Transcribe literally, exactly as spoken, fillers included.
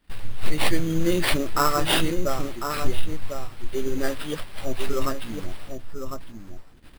Les cheminées sont arrachées par, arrachées par, et le navire prend feu rapidement, prend feu rapidement.